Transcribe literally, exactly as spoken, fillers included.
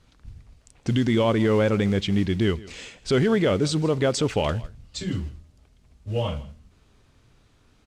to do the audio editing that you need to do. So here we go. This is what I've got so far. Two, one.